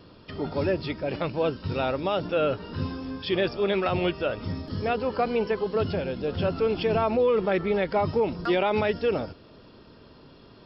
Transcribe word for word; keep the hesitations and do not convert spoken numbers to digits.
Cu colegii care am fost la armată și ne spunem la mulți ani. Mi-aduc aminte cu plăcere, deci atunci era mult mai bine ca acum, eram mai tânăr.